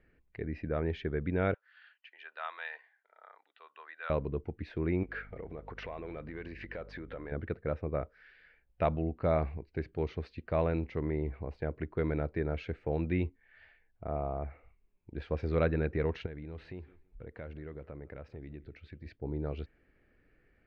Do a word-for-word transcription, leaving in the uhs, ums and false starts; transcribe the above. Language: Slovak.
kedysi dávnejšie webinár, čiže dáme buď to do videa alebo do popisu link, rovnako článok na diverzifikáciu, tam je napríklad krásna tá tabuľka od tej spoločnosti Kalen, čo my vlastne aplikujeme na tie naše fondy, a kde sú vlastne zoradené tie ročné výnosy pre každý rok a tam je krásne vidieť to, čo si ty spomínal, že